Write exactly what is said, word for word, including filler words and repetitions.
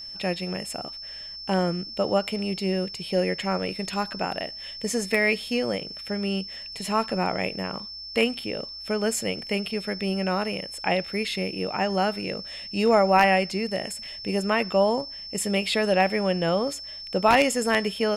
judging myself. Um, but what can you do to heal your trauma? You can talk about it. This is very healing for me to talk about right now. Thank you for listening. Thank you for being an audience. I appreciate you. I love you. You are why I do this, because my goal is to make sure that everyone knows the body is designed to heal